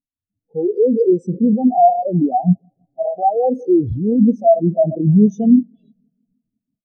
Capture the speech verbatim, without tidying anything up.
who is a citizen of India, acquires a huge foreign contribution